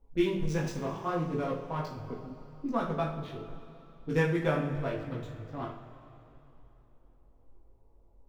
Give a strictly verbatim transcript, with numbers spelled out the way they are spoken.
Being possessed of a highly developed fighting equipment is like a battleship, with every gun in place most of the time.